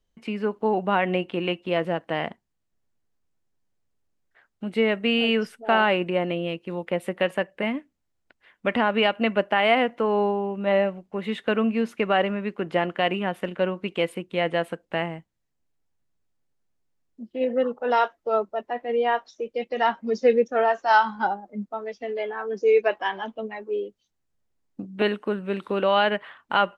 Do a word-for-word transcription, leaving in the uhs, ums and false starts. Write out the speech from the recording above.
चीजों को उभारने के लिए किया जाता है। मुझे अभी उसका अच्छा। आइडिया नहीं है कि वो कैसे कर सकते हैं। बट हाँ, अभी आपने बताया है तो मैं कोशिश करूंगी उसके बारे में भी कुछ जानकारी हासिल करूं कि कैसे किया जा सकता है। जी बिल्कुल, आप अ, पता करिए, आप सीखे, फिर आप मुझे भी थोड़ा सा इंफॉर्मेशन देना, मुझे भी बताना, तो मैं भी। बिल्कुल बिल्कुल। और आप